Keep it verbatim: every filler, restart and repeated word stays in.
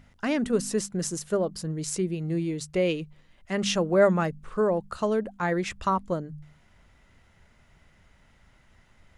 I am to assist Missus Phillips in receiving New Year's Day, and shall wear my pearl-colored Irish poplin.